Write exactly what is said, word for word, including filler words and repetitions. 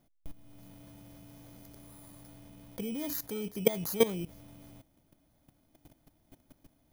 Приветствую тебя, Джой.